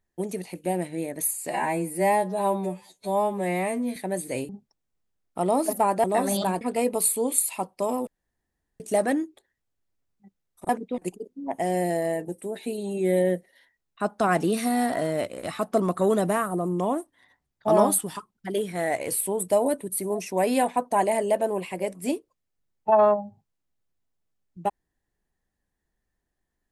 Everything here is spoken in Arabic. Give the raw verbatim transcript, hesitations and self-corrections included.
وانتي بتحبيها مهوية، بس عايزاها بقى محترمة يعني خمس دقايق. خلاص بعدها خلاص تمام. بعدها جايبة الصوص حطاه، لبن. بتروحي كده آه بتروحي آه حاطة عليها، آه حاطة المكرونة بقى على النار. اه. خلاص، وحط عليها الصوص دوت وتسيبهم شوية، وحط عليها اللبن والحاجات دي. اه.